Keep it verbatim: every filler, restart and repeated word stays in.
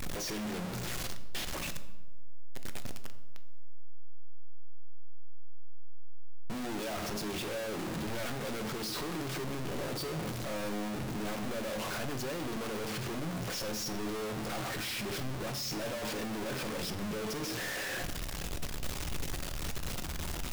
Ja, tatsächlich. Äh, wir haben eine Prähistorie gefunden und so. Ähm, wir haben leider auch keine Seriennummer darauf gefunden. Das heißt, sie wurde abgeschliffen, was leider auf ein Gewaltverbrechen hindeutet.